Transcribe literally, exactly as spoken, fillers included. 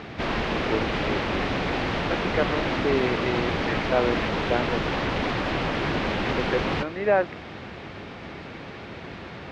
porque prácticamente he estado escuchando con determinada unidad